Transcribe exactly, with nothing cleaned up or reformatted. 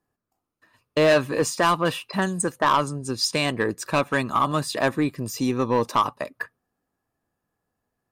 They have established tens of thousands of standards covering almost every conceivable topic.